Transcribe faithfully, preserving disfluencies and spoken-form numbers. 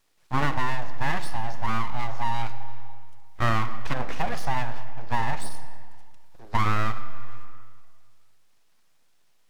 one of those verses that is a, a conclusive verse that